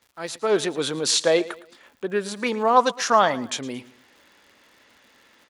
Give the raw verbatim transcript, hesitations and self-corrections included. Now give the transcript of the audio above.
I suppose it was a mistake, but it has been rather trying to me.